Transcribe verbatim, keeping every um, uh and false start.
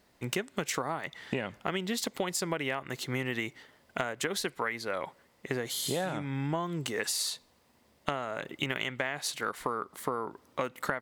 and give them a try. Yeah. I mean, just to point somebody out in the community, uh, Joseph Brazo is a yeah. humongous, uh, you know, ambassador for, for a craft